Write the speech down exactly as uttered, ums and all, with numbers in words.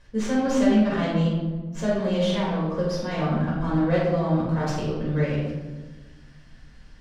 The sun was setting behind me. Suddenly a shadow eclipsed my own upon the red loam across the open grave.